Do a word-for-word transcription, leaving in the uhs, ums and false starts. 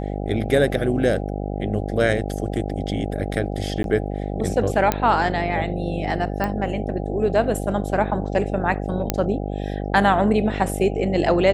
القلق على الأولاد، إنه طلعت فتت إجيت أكلت شربت. بص إنه بصراحة أنا يعني أنا فاهمة اللي أنت بتقوله ده، بس أنا بصراحة مختلفة معاك في النقطة دي. أنا عمري ما حسيت إن الأولاد